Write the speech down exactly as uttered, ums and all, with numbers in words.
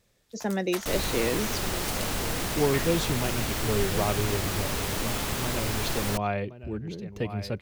to some of these issues. For those who might not be familiar, Robbie, and uh, might not understand why we're taking such